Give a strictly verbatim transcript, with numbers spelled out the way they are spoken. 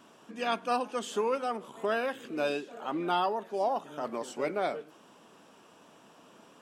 Wedi adael dy swydd am chwech neu am naw o'r gloch ar nos Wener.